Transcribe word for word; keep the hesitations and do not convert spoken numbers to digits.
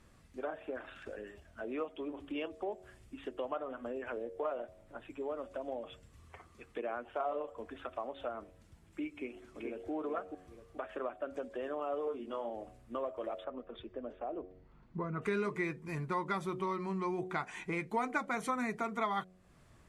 Gracias eh, a Dios tuvimos tiempo y se tomaron las medidas adecuadas. Así que bueno, estamos esperanzados con que esa famosa pique de la curva va a ser bastante atenuado y no, no va a colapsar nuestro sistema de salud. Bueno, que es lo que en todo caso todo el mundo busca. Eh, ¿Cuántas personas están trabajando